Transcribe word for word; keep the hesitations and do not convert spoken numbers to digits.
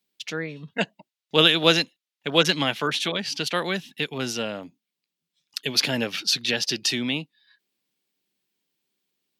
dream. Well, it wasn't. It wasn't my first choice to start with. It was. Uh, it was kind of suggested to me.